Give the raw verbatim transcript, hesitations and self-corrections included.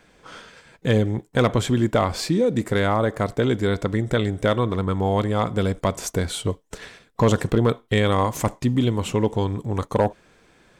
E, è la possibilità sia di creare cartelle direttamente all'interno della memoria dell'iPad stesso, cosa che prima era fattibile ma solo con una Croc.